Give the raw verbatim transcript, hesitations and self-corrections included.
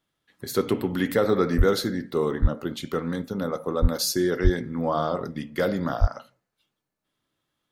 È stato pubblicato da diversi editori, ma principalmente nella collana serie noir di Gallimard.